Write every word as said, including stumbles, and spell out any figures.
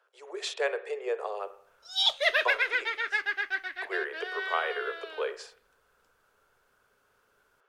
You wished an opinion on... on these? Queried the proprietor of the place.